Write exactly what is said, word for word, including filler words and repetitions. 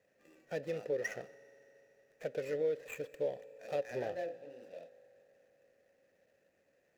один Пуруша. Это живое существо, атма.